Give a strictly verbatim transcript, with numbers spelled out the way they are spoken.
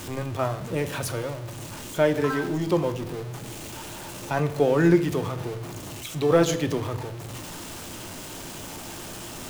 있는 방에 가서요, 그 아이들에게 우유도 먹이고 안고 얼르기도 하고 놀아주기도 하고